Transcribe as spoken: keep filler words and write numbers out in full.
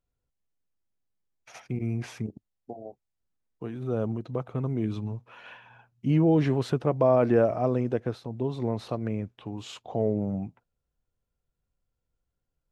Sim, sim. Bom, pois é, muito bacana mesmo. E hoje você trabalha, além da questão dos lançamentos, com